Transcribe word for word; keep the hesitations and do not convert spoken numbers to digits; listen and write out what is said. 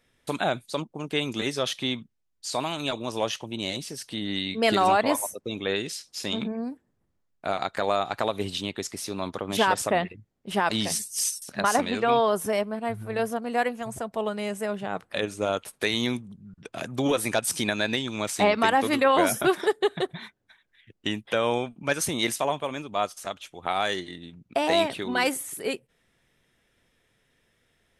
Só- É, só me comuniquei em inglês, eu acho que só não, em algumas lojas de conveniências que, que eles não falavam Menores. tanto inglês, sim. Uhum. A- Aquela, aquela verdinha que eu esqueci o nome, provavelmente vai Japka. saber. Japka. Isso, essa mesmo. Maravilhoso, é Uhum. maravilhoso. A melhor invenção polonesa é o Japka. Exato. Tem um- duas em cada esquina, né? Nenhuma, É assim, tem em todo maravilhoso. lugar. Então, mas assim, eles falavam pelo menos o básico, sabe? Tipo, hi, É, thank you. mas e-